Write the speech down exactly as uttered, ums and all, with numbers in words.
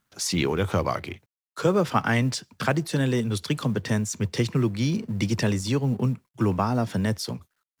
C E O der Körber A G. Körber vereint traditionelle Industriekompetenz mit Technologie, Digitalisierung und globaler Vernetzung.